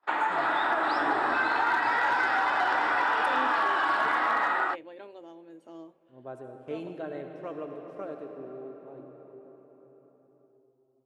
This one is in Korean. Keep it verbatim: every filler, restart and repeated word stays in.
뭐 이런 거 나오면서 어, 맞아요. 개인 간의 프로블럼도 풀어야 되고